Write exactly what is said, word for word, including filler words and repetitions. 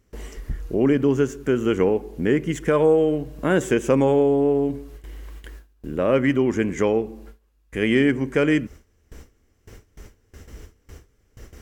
Oh, les deux espèces de gens, mais qui se carrent incessamment. La vie d'aux jeunes gens, criez-vous calez.